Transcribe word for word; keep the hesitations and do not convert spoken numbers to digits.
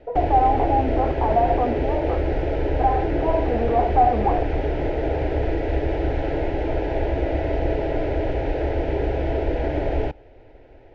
Empezaron juntos a dar conciertos, práctica que duró hasta su muerte.